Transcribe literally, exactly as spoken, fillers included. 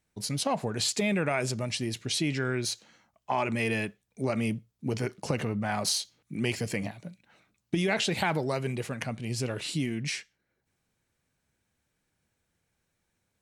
some software to standardize a bunch of these procedures, automate it, let me, with a click of a mouse, make the thing happen. But you actually have eleven different companies that are huge.